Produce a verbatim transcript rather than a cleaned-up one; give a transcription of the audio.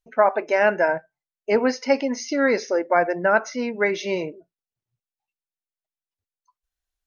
propaganda, it was taken seriously by the Nazi regime.